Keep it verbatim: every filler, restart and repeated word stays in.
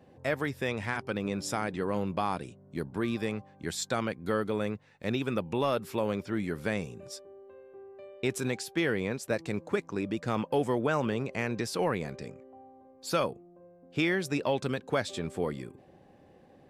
Everything happening inside your own body, your breathing, your stomach gurgling, and even the blood flowing through your veins. It's an experience that can quickly become overwhelming and disorienting. So, here's the ultimate question for you.